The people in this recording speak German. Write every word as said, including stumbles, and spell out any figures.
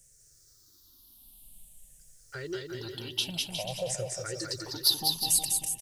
Eine in der deutschen Sprache verbreitete Kurzform ist